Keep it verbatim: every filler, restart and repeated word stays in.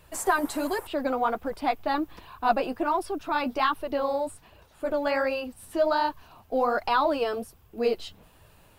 On tulips, you're going to want to protect them, uh, but you can also try daffodils, fritillary, scilla, or alliums, which